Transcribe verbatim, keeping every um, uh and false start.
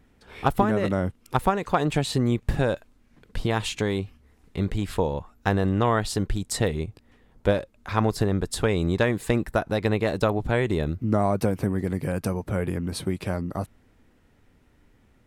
I find you never it. Know. I find it quite interesting. You put Piastri in P four and then Norris in P two, but Hamilton in between. You don't think that they're going to get a double podium? No, I don't think we're going to get a double podium this weekend. I